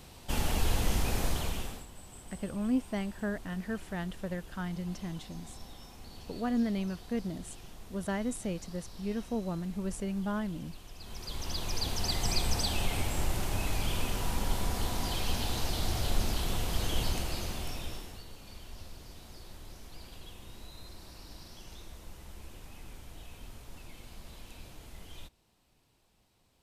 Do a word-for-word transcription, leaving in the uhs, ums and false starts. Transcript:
I could only thank her and her friend for their kind intentions. But what in the name of goodness was I to say to this beautiful woman who was sitting by me?